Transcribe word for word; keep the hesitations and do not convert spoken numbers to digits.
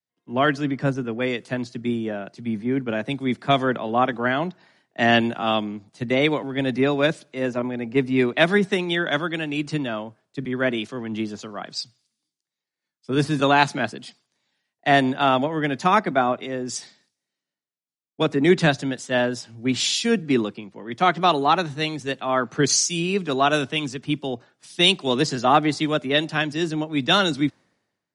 largely because of the way it tends to be uh, to be viewed, but I think we've covered a lot of ground. And um, today what we're going to deal with is I'm going to give you everything you're ever going to need to know to be ready for when Jesus arrives. So this is the last message. And um, what we're going to talk about is what the New Testament says we should be looking for. We talked about a lot of the things that are perceived, a lot of the things that people think, well, this is obviously what the end times is. And what we've done is we've